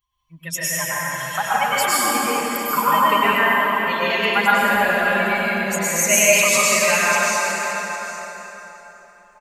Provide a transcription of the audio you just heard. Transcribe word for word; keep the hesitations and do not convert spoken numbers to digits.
¿En qué se trata? Partiremos una idea. Ahora verán el día que más de la seis o siete años.